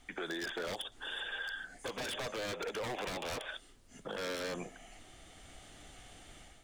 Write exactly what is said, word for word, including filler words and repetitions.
in de eerste helft. Waarbij Sparta de, de overhand had. Uh,